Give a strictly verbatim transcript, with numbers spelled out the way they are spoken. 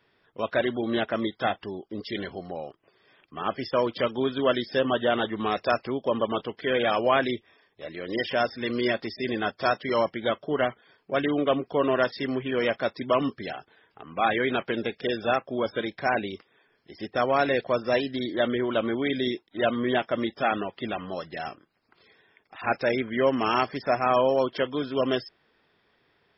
wa karibu miaka mitatu nchini humo. Maafisa wa uchaguzi walisema jana Jumatatu kwamba matokeo ya awali yalionyesha asilimia tisini na tatu ya wapiga kura waliunga mkono rasimu hiyo ya katiba mpya ambayo inapendekeza kuwa serikali isitawale kwa zaidi ya mihula miwili ya miaka mitano kila mmoja. Hata hivyo, maafisa hao wa uchaguzi wame